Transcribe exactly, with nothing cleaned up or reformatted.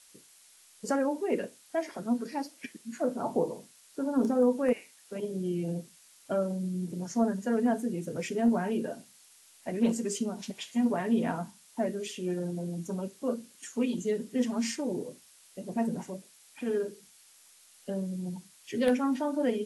交流会的，但是好像不太算是社团活动，就是那种交流会，所以嗯，怎么说呢？交流一下自己怎么时间管理的，哎，有点记不清了，时间管理啊，还有就是怎么做处理一些日常事务，哎，我该怎么说？是嗯，实际上商商科的一